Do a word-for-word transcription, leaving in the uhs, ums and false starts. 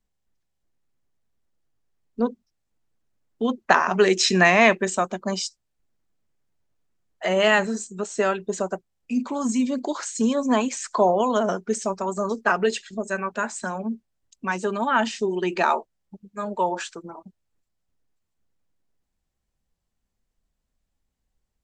No, o tablet, né? O pessoal tá com. as- É, às vezes você olha, o pessoal tá. Inclusive em cursinhos, né? Escola, o pessoal tá usando o tablet para fazer anotação. Mas eu não acho legal. Não gosto, não.